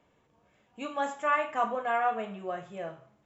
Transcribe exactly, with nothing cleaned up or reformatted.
you must try Carbonara when you are here